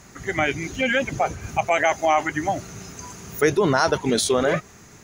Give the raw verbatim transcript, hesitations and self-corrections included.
Porque, mas não tinha jeito de apagar com a água de mão. Foi do nada, começou, né?